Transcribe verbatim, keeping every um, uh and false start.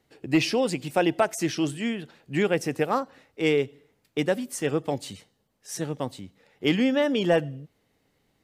des choses et qu'il ne fallait pas que ces choses durent, durent et cetera. Et, et David s'est repenti, s'est repenti. Et lui-même, il a